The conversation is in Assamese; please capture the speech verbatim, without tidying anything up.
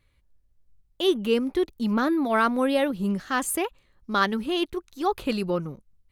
এই গে'মটোত ইমান মৰামৰি আৰু হিংসা আছে। মানুহে এইটো কিয় খেলিবনো?